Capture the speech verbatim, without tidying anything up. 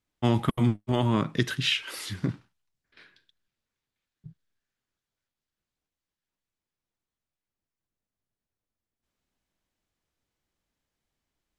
comment être riche.